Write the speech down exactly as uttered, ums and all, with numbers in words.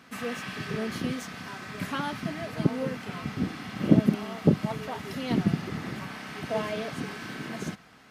Just when she's confidently working, I mean, like Canna, quiet.